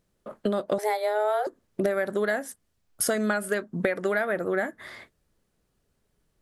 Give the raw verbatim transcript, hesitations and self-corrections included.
No, o sea, yo de verduras soy más de verdura, verdura.